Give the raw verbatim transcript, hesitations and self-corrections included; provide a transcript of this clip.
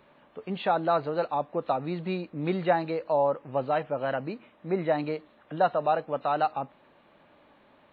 तो इंशाअल्लाह अज़्ज़ व जल आपको तावीज़ भी मिल जाएंगे और वज़ाइफ वगैरह भी मिल जाएंगे। अल्लाह तबारक व तआला आप